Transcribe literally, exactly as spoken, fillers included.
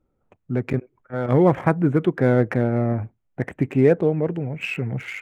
لكن آه، هو في حد ذاته ك ك تكتيكيات هو برضه مش مش